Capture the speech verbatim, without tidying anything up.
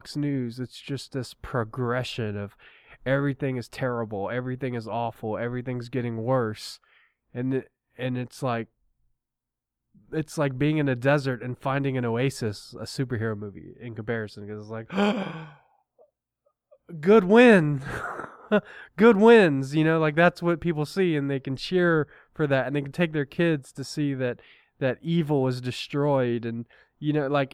Fox News, it's just this progression of everything is terrible, everything is awful, everything's getting worse, and it, and it's like it's like being in a desert and finding an oasis, a superhero movie in comparison, because it's like good win. Good wins, you know, like that's what people see, and they can cheer for that, and they can take their kids to see that that evil is destroyed, and you know, like